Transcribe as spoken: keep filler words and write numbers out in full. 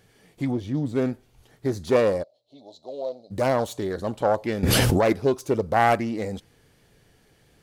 He was using his jab. He was going downstairs. I'm talking right hooks to the body and